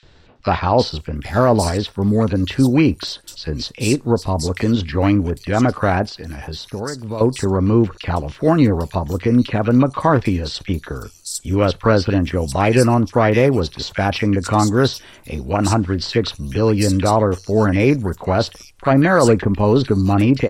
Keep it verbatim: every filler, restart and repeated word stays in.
The House has been paralyzed for more than two weeks since eight Republicans joined with Democrats in a historic vote to remove California Republican Kevin McCarthy as Speaker. U S President Joe Biden on Friday was dispatching to Congress a one hundred six billion dollars foreign aid request primarily composed of money to